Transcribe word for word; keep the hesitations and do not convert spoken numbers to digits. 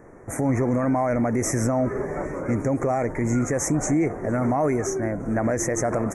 Foi um jogo normal, era uma decisão, então claro que a gente ia sentir, é normal isso, né? Ainda mais o C S A estava